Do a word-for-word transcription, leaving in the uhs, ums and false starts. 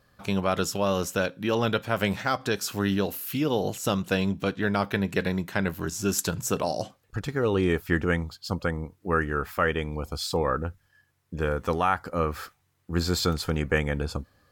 talking about as well is that you'll end up having haptics where you'll feel something, but you're not going to get any kind of resistance at all. Particularly if you're doing something where you're fighting with a sword, the the lack of resistance when you bang into something